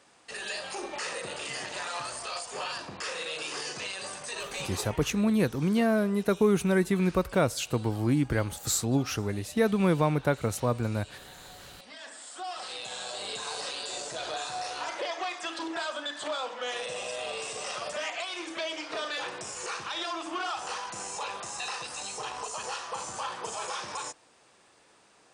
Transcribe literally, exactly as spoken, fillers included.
А почему нет? У меня не такой уж нарративный подкаст, чтобы вы прям вслушивались. Я думаю, вам и так расслабленно.